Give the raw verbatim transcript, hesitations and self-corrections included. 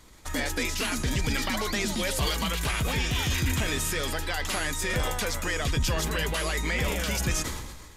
Fast they dropped and you in the Bible days, boy, it's all about the pop. Hundred sales, I got clientele. Touch bread out the jar, spread white like mayo. Keys snitches.